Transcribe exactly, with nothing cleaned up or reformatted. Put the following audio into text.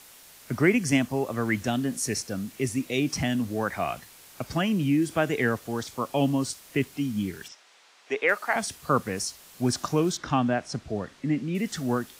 A great example of a redundant system is the A ten Warthog, a plane used by the Air Force for almost fifty years. The aircraft's purpose was close combat support, and it needed to work